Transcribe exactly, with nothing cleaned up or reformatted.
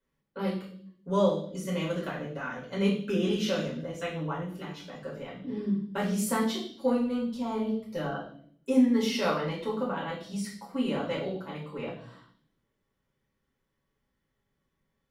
Like, Will is the name of the guy that died, and they barely show him. There's like one flashback of him, Mm. but he's such a poignant character in the show, and they talk about like he's queer. They're all kind of queer.